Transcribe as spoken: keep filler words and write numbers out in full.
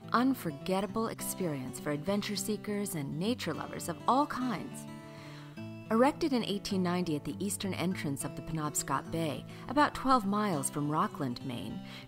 unforgettable experience for adventure seekers and nature lovers of all kinds. Erected in eighteen ninety at the eastern entrance of the Penobscot Bay, about twelve miles from Rockland, Maine,